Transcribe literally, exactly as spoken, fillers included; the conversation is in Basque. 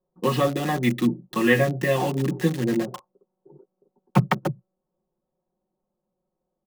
Oso alde onak ditu, toleranteago bihurtzen garelako.